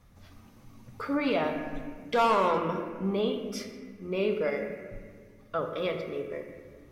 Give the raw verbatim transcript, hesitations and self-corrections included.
Korea, Dom, Nate, Naver. Oh, and Naver.